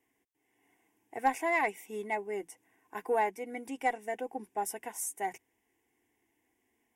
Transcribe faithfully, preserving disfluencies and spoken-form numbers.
Efallai aeth hi newid, ac wedyn mynd i gerdded o gwmpas y castell.